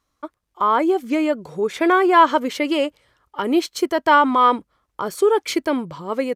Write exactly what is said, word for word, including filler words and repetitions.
आयव्ययघोषणायाः विषये अनिश्चितता माम् असुरक्षितं भावयति।